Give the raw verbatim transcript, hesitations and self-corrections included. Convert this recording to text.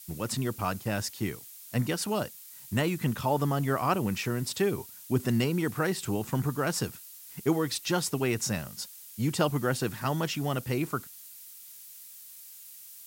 what's in your podcast queue. And guess what? Now you can call them on your auto insurance too with the Name Your Price tool from Progressive. It works just the way it sounds. You tell Progressive how much you want to pay for...